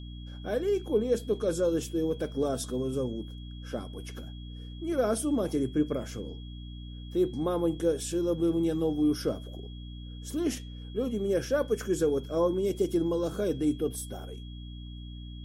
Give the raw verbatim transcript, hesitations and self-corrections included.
Алейку лестно казалось, что его так ласково зовут Шапочка. Не раз у матери припрашивал: ты б, мамонька, шила бы мне новую шапку. Слышь, люди меня Шапочкой зовут, а у меня тятин Малахай, да и тот старый.